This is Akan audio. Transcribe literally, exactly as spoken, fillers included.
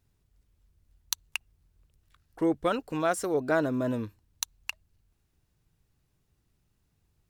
Kuropɔn Kumasi wɔ Ghana man mu.